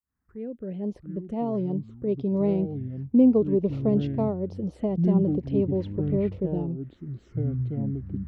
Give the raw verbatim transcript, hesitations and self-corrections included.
Preobrazhensk battalion, breaking rank, mingled with the French guards and sat down at the tables prepared for them.